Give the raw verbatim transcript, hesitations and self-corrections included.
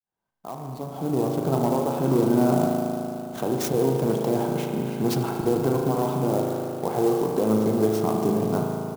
اه نظام حلو على فكرة، الموضوع ده حلو يعني. أنا خليك سايق وأنت مرتاح، مش مش مثلا هتلاقي قدامك مرة واحدة واحد واقف قدامك بيعمل يكسر على الدنيا، لا.